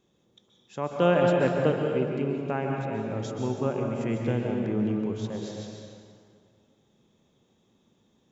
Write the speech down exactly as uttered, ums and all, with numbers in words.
Shorter expected waiting times and a smoother administration and billing process.